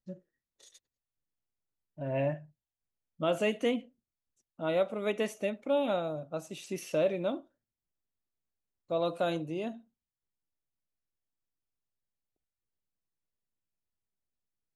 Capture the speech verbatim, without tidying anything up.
É. Mas aí tem. Aí aproveita esse tempo pra assistir série, não? Colocar em dia.